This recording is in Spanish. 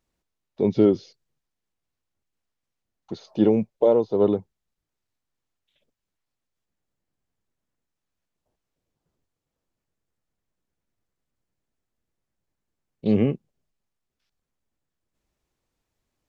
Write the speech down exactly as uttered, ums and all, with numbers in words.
Entonces, pues tiró un paro saberle. Ujú.